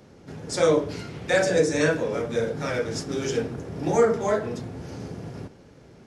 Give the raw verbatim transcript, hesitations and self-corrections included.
So that's an example of the kind of exclusion. More important,